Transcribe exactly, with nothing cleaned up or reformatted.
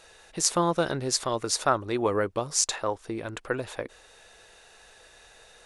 His father and his father's family were robust, healthy, and prolific.